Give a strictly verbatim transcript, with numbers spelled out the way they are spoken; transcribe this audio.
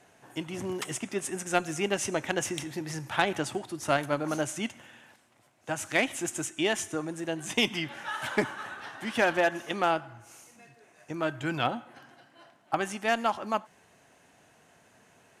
in diesen, es gibt jetzt insgesamt, Sie sehen das hier, man kann das hier, ein bisschen peinlich, das hoch zu zeigen, weil wenn man das sieht, das rechts ist das erste und wenn Sie dann sehen, die Bücher werden immer, immer dünner, aber sie werden auch immer